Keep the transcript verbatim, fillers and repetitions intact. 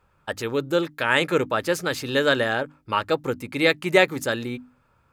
हाचेबद्दल कांय करपाचेंच नाशिल्लें जाल्यार म्हाका प्रतिक्रिया कित्याक विचारली?